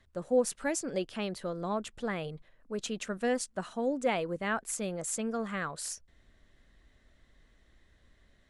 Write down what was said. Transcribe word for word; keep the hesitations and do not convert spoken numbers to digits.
the horse presently came to a large plain, which he traversed the whole day without seeing a single house.